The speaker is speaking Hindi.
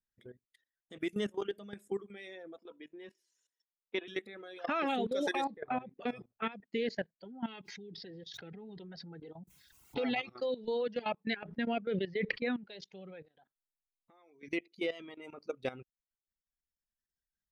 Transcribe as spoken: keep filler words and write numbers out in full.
राइट। बिजनेस बोले तो मैं फूड में मतलब बिजनेस के रिलेटेड मैं हाँ आपको हाँ फूड का वो सजेस्ट आप कर रहा आप हूँ। आप हाँ आप दे सकता हूँ, आप फूड सजेस्ट कर रहे हो वो तो मैं समझ रहा हूँ। तो हाँ हाँ लाइक हाँ वो जो आपने आपने वहाँ पे विजिट किया उनका स्टोर वगैरह? हाँ विजिट किया है मैंने, मतलब जान